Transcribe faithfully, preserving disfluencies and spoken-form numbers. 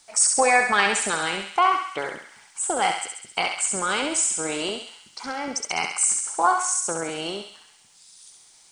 x squared minus nine factored. So that's x minus three times x plus three